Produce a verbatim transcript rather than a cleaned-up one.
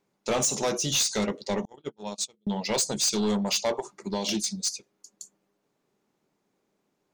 Трансатлантическая работорговля была особенно ужасна в силу ее масштабов и продолжительности.